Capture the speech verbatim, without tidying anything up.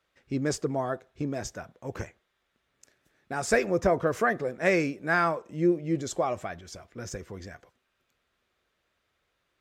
He missed the mark. He messed up. Okay. Now, Satan will tell Kirk Franklin, hey, now you, you disqualified yourself. Let's say, for example.